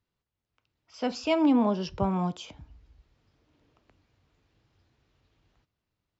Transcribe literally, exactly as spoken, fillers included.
совсем не можешь помочь